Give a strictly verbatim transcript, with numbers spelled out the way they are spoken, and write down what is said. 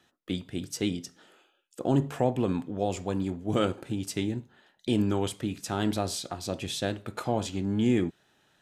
be P T'd. The only problem was when you were PTing in those peak times, as, as I just said, because you knew